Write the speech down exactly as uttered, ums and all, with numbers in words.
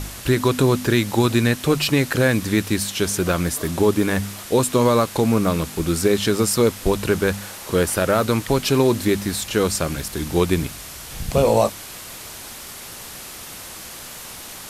Prije gotovo tri godine, točnije krajem dvije tisuće sedamnaeste. godine, osnovala komunalno poduzeće za svoje potrebe koje je sa radom počelo u dvije tisuće osamnaestoj. godini. Pa je ovako.